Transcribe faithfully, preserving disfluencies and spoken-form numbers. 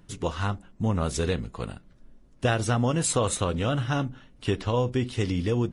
با هم مناظره میکنن. در زمان ساسانیان هم کتاب کلیله و